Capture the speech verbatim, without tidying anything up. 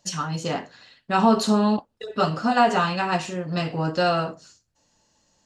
强一些。然后从本科来讲，应该还是美国的